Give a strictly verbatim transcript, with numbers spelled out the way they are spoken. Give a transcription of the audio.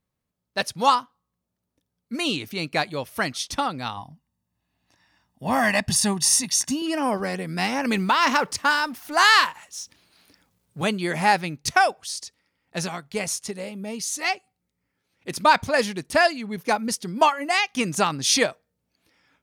That's moi. Me, if you ain't got your French tongue on. We're at episode sixteen already, man. I mean, my, how time flies when you're having toast, as our guest today may say. It's my pleasure to tell you we've got Mister Martin Atkins on the show.